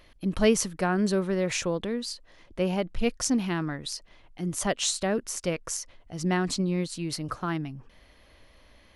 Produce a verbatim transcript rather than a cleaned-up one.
In place of guns over their shoulders, they had picks and hammers, and such stout sticks as mountaineers use in climbing.